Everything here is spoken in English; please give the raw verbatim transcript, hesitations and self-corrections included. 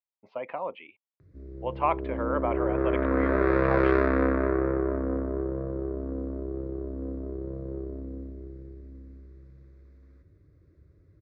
in psychology. We'll talk to her about her athletic career and how she